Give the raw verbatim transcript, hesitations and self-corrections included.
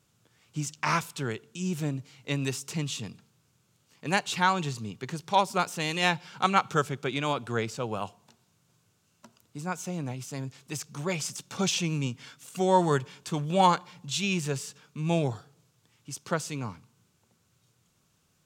He's after it, even in this tension. And that challenges me because Paul's not saying, yeah, I'm not perfect, but you know what, grace, oh well. He's not saying that. He's saying this grace, it's pushing me forward to want Jesus more. He's pressing on.